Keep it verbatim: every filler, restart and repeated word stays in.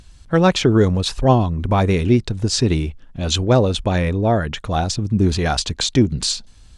Her lecture room was thronged by the elite of the city, as well as by a large class of enthusiastic students.